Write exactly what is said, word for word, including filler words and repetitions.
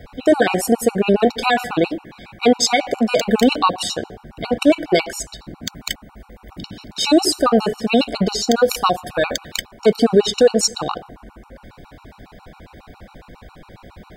your license agreement carefully and check the Agree option and click Next. Choose from the three additional software that you wish to install.